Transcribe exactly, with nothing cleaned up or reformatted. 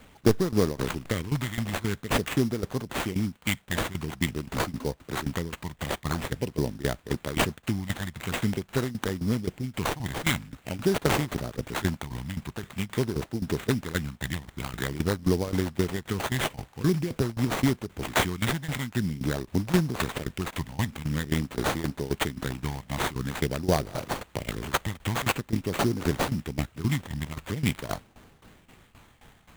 De acuerdo a los resultados del Índice de Percepción de la Corrupción I P C dos mil veinticinco, presentados por Transparencia por Colombia, el país obtuvo una calificación de treinta y nueve puntos sobre cien. Aunque esta cifra representa un aumento técnico de dos puntos frente al año anterior, la realidad global es de retroceso. Colombia perdió siete posiciones en el ranking mundial, volviéndose hasta el puesto noventa y nueve entre ciento ochenta y dos naciones evaluadas. Para los expertos, esta puntuación es el síntoma de una enfermedad crónica.